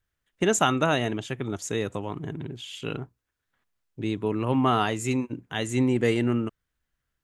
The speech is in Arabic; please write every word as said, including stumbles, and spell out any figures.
في ناس عندها يعني مشاكل نفسية طبعا، يعني مش بيبقوا اللي هم عايزين عايزين يبينوا